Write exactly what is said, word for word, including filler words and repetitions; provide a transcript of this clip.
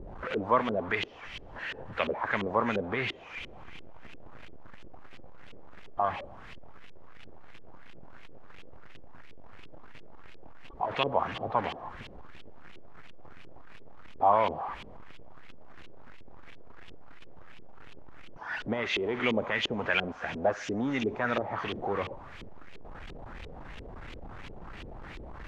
الفار ما نبهش. طب الحكم الفار ما نبهش. اه اه طبعا اه طبعا اه ماشي، رجله ما كانتش متلامسه، بس مين اللي كان رايح ياخد الكوره؟